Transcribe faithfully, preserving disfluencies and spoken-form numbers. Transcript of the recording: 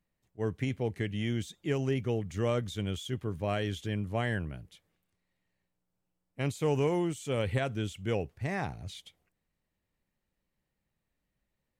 where people could use illegal drugs in a supervised environment. And so those uh, had this bill passed.